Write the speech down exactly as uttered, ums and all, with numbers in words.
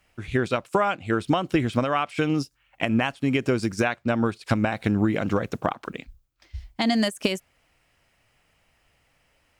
here's upfront, here's monthly, here's some other options. And that's when you get those exact numbers to come back and re-underwrite the property. And in this case,